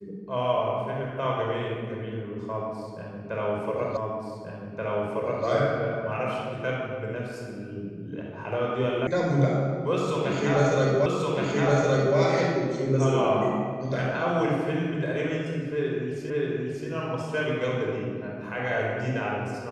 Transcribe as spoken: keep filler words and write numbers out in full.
آه، الفيلم بتاعه جميل، جميل خالص، يعني أنت لو اتفرّج خالص، يعني أنت لو اتفرّج والله ما أعرفش الكتاب بنفس ال الحلاوة دي والّا لأ. كتاب متعة، بُص هو كان الفيل أ الأزرق و بُص هو كان الفيل أ الأزرق واحد والفيل الأزرق آه، اثنين كان متعة، أول فيلم تقريبًا ينزل في الس السينما المصرية بالجودة دي، كانت حاجة جديدة على السينما